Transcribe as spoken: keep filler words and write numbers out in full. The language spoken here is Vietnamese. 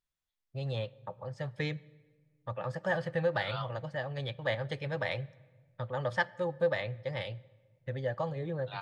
Nghe nhạc, học ông xem phim, hoặc là ông sẽ có thể ông xem phim với bạn, hoặc là có thể ông nghe nhạc với bạn, ông chơi game với bạn, hoặc là ông đọc sách với với bạn chẳng hạn. Thì bây giờ có người yếu với người